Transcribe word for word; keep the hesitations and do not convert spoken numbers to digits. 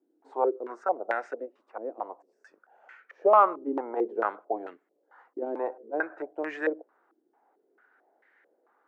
olarak anılsam da ben size bir hikaye anlatıcısıyım. Şu an benim mecram oyun. Yani ben teknolojileri